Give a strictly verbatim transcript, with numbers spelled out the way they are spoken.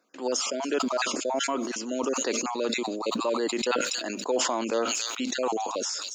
It was founded by former Gizmodo Technology weblog editor and co-founder Peter Rojas.